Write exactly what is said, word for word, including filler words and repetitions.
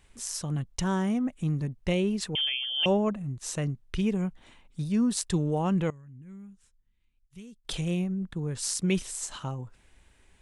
Once on a time, in the days when the Lord and Saint Peter used to wander on earth, they came to a smith's house.